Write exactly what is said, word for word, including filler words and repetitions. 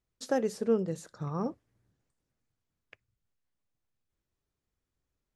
したりするんですか？